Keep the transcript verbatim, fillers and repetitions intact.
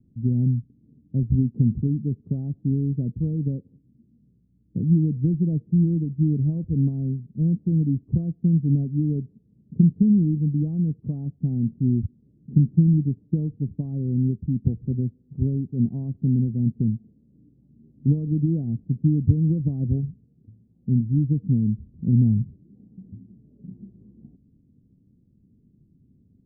Again, as we complete this class series, I pray that, that you would visit us here, that you would help in my answering of these questions, and that you would continue even beyond this class time to continue to stoke the fire in your people for this great and awesome intervention. Lord, we do ask that you would bring revival. In Jesus' name, amen.